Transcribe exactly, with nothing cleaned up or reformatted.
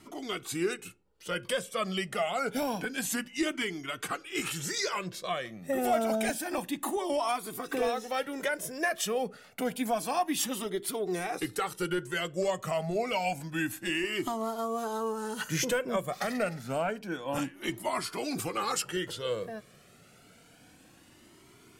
erzählt? Seit gestern legal? Ja. Dann ist das Ihr Ding, da kann ich Sie anzeigen. Ja. Du wolltest doch gestern noch die Kuroase verklagen, weil du einen ganzen Nacho durch die Wasabi-Schüssel gezogen hast. Ich dachte, das wäre Guacamole auf dem Buffet. Aua, aua, aua. Die standen auf der anderen Seite und... Ich war stoned von Arschkekse. Ja.